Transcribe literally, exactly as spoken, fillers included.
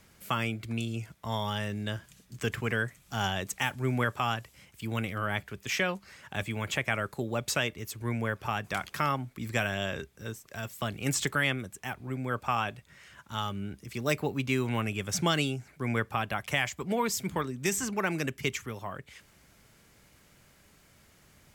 find me on the Twitter. Uh, it's at RoomWarePod. If you want to interact with the show, uh, if you want to check out our cool website, it's roomwarepod dot com. We've got a, a, a fun Instagram. It's at RoomWarePod. Um, if you like what we do and want to give us money, roomwarepod dot cash. But most importantly, this is what I'm going to pitch real hard.